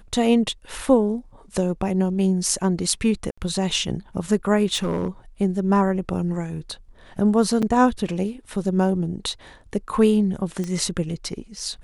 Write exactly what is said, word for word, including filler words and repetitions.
obtained full, though by no means undisputed, possession of the Great Hall in the Marylebone Road, and was undoubtedly, for the moment, the queen of the Disabilities.